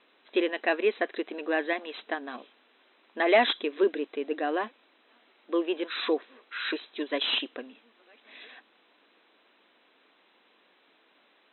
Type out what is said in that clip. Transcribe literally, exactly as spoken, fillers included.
сидели на ковре с открытыми глазами и стонал. На ляжке, выбритой догола, был виден шов с шестью защипами.